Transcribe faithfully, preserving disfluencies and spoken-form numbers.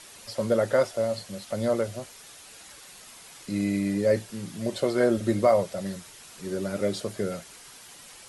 son de la casa, son españoles, ¿no? Y hay muchos del Bilbao también y de la Real Sociedad.